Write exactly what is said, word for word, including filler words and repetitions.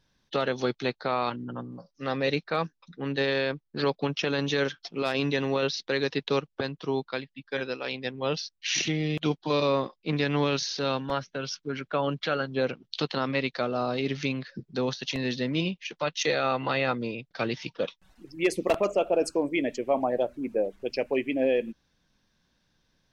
viitoare voi pleca în, în America, unde joc un challenger la Indian Wells, pregătitor pentru calificări de la Indian Wells, și după Indian Wells Masters voi juca un challenger tot în America la Irving de o sută cincizeci de mii și după aceea Miami calificări. E suprafața care îți convine, ceva mai rapidă, căci apoi vine